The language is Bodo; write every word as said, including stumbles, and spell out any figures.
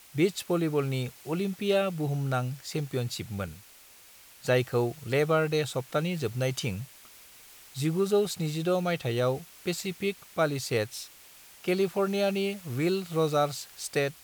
बीच भलीबलनि अलिम्पिया बुहुमनां चेम्पियनशिपमोन, जायखौ लेबार डे सप्तानि जोबनायथिं जिगुजौ स्निजिद' मायथाइयाव Pacific Palisades, केलिफर्नियानि will Rogers state